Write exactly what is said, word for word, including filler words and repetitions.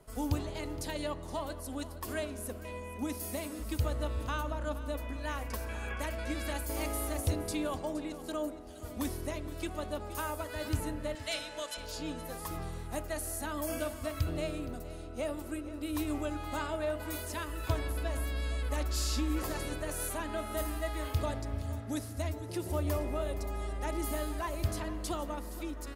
We will enter your courts with praise. We thank you for the power of the blood that gives us access into your holy throne. We thank you for the power that is in the name of Jesus. At the sound of the name, every knee will bow, every tongue confess that Jesus is the Son of the living God. We thank you for your word that is a light unto our feet.